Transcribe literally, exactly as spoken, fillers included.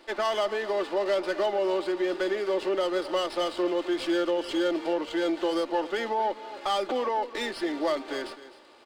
¿Qué tal, amigos? Pónganse cómodos y bienvenidos una vez más a su noticiero cien por ciento deportivo, al duro y sin guantes.